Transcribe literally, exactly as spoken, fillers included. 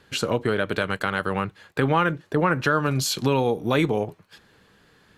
the opioid epidemic on everyone. They wanted they wanted German's little label